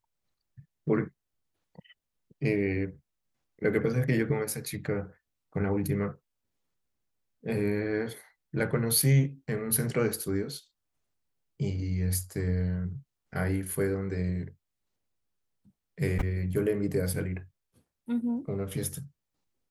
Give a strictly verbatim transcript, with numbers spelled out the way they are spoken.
Por, eh, lo que pasa es que yo con esa chica, con la última, eh, la conocí en un centro de estudios y este, ahí fue donde eh, yo le invité a salir Ujú. a una fiesta.